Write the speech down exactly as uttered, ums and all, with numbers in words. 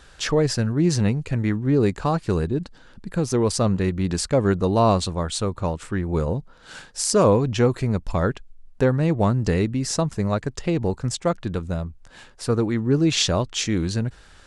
Choice and reasoning can be really calculated, because there will someday be discovered the laws of our so-called free will. So, joking apart, there may one day be something like a table constructed of them, so that we really shall choose in a